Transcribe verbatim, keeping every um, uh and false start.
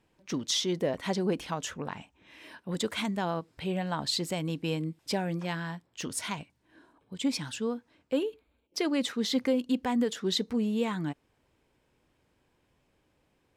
主吃的他就会跳出来，我就看到培仁老师在那边教人家煮菜，我就想说，诶，这位厨师跟一般的厨师不一样啊。